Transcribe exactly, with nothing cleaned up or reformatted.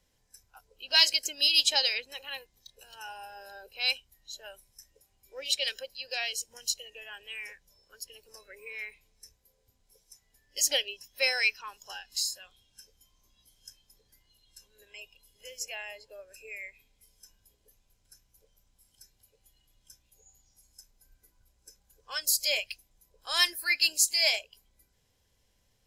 You guys get to meet each other. Isn't that kind of... Uh, okay, so... We're just gonna put you guys... One's gonna go down there. One's gonna come over here. This is gonna be very complex, so... I'm gonna make these guys go over here. Unstick. Unfreaking stick.